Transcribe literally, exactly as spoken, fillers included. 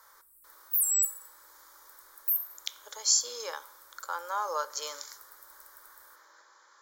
россия канал один